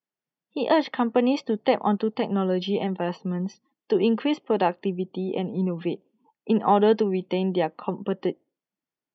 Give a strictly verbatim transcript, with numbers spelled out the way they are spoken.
He urged companies to tap onto technology advancements to increase productivity and innovate in order to retain their competi-